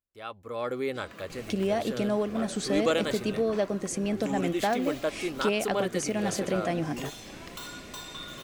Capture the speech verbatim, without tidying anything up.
y que no vuelvan a suceder este tipo de acontecimientos lamentables que acontecieron hace treinta años atrás.